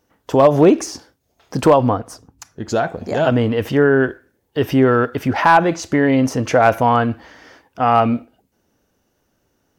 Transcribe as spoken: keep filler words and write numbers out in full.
twelve weeks to twelve months. Exactly. Yeah. I mean, if you're if you're if you have experience in triathlon, um,